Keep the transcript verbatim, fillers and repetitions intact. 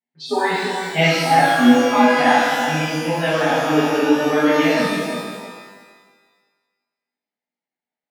Stories and as this podcast, we will never have to live the war again.